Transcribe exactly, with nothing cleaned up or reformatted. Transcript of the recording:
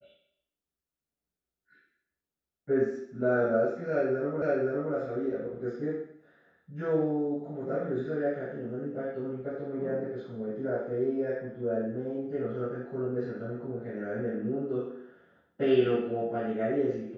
Pues la verdad es que esa, esa no me la, esa no me la sabía, porque es que yo, como tal, pues yo sí sabía que ha tenido un impacto, un impacto muy grande, pues como Betty la Fea, culturalmente, no solo acá en Colombia, sino también como en general en el mundo, pero como para llegar y decir